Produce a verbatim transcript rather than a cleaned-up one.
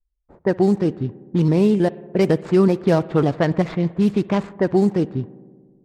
punto it, email redazione chiocciola fantascientificast punto it.